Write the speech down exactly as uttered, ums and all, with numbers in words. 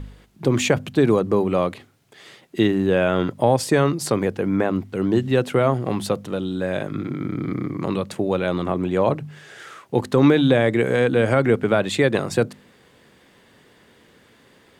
De köpte ju då ett bolag i eh, Asien som heter Mentor Media, tror jag. Omsatte väl eh, om det var två eller en och en halv miljard. Och de är lägre, eller högre upp i värdekedjan. Så att